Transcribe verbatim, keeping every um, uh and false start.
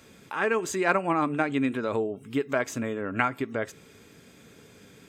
I don't see, I don't want to, I'm not getting into the whole get vaccinated or not get vaccinated.